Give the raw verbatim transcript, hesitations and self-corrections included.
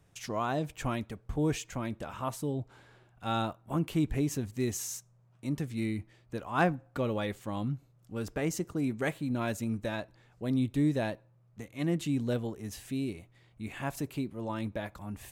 strive, trying to push, trying to hustle. Uh, one key piece of this interview that I got away from was basically recognizing that when you do that, the energy level is fear. You have to keep relying back on